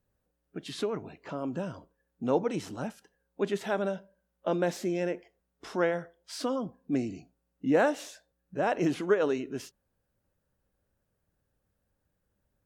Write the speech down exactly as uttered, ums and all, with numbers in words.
But you sort of wait, calm down. Nobody's left. We're just having a, a messianic prayer song meeting. Yes? That is really the